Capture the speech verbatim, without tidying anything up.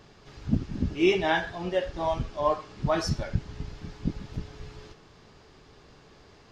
in an undertone or whisper.